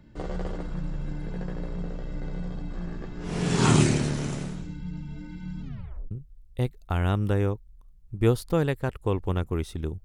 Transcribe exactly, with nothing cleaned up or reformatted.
এক আৰামদায়ক, ব্যস্ত এলেকাত কল্পনা কৰিছিলোঁ